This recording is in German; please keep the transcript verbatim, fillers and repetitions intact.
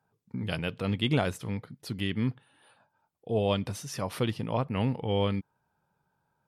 ja, eine, eine Gegenleistung zu geben. Und das ist ja auch völlig in Ordnung. Und